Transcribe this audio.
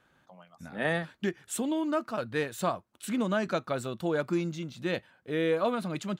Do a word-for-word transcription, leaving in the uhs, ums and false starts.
と思いますね。でその中でさあ次の内閣改造党役員人事で、えー、青山さんが一番